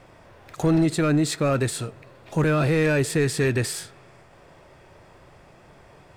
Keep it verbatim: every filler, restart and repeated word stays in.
こんにちは、西川です。これは エーアイ 生成です。